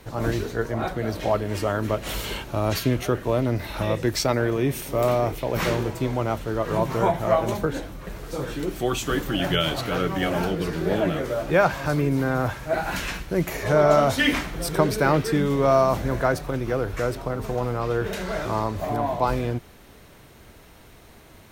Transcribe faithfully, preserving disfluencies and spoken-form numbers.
underneath or in between his body and his arm, but uh, seen it trickle in, and uh, big center relief. Uh, felt like I owned the team one after I got robbed there uh, in the first. Four straight for you guys. Got to be on a little bit of a roll now. Yeah, I mean, uh, I think uh, it comes down to uh, you know guys playing together, guys playing for one another, um, you know, buying in.